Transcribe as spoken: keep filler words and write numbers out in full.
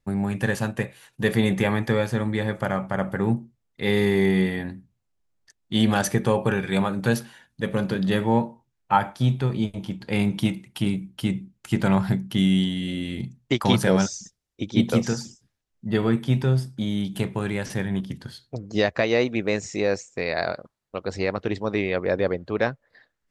Muy, muy interesante. Definitivamente voy a hacer un viaje para, para Perú. eh, y más que todo por el río Amazonas. Entonces, de pronto llego a Quito y en Quito, en Quito, Quito, Quito no, Qui- ¿cómo se llaman? Iquitos, Iquitos. Iquitos. Llego a Iquitos y ¿qué podría hacer en Iquitos? Y acá ya hay vivencias de ah, lo que se llama turismo de, de aventura.